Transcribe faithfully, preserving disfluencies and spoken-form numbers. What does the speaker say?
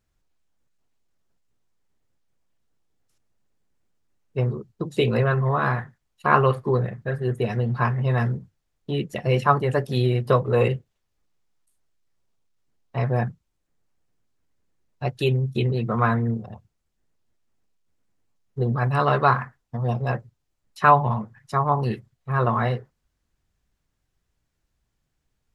เตรียมทุกสิ่งไว้มันเพราะว่าค่ารถกูเนี่ยก็คือเสียหนึ่งพันแค่นั้นที่จะให้เช่าเจ็ตสกีจบเลยไอ้แบบถ้ากินกินอีกประมาณหนึ่งพันห้าร้อยบาทนะแบบแล้วเช่าห้องเช่าห้องอีกห้าร้อย